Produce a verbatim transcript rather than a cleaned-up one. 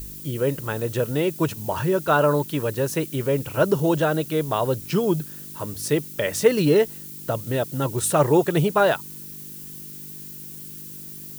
Event manager ने कुछ बाह्य कारणों की वजह से इवेंट रद्द हो जाने के बावजूद हमसे पैसे लिए तब मैं अपना गुस्सा रोक नहीं पाया।